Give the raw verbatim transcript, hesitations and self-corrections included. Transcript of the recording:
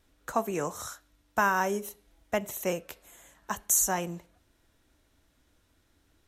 Cofiwch, baedd, benthyg, atsain.